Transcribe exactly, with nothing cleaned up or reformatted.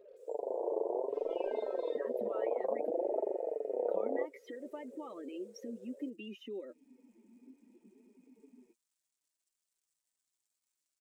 That's why every CarMax certified quality, so you can be sure.